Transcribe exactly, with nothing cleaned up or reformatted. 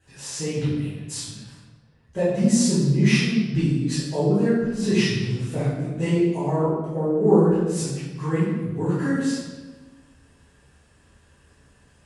Say, demanded Smith, that these submission beings owe their position to the fact that they are or were such great workers?